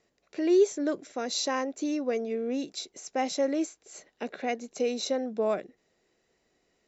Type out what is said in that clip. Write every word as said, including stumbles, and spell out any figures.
please look for Shante when you reach Specialists Accreditation Board